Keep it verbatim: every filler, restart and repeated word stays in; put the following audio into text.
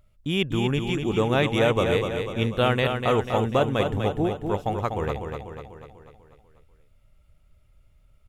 ই দুৰ্নীতি উদঙাই দিয়াৰ বাবে ইণ্টাৰনেট আৰু সংবাদ মাধ্যমকো প্ৰশংসা কৰে।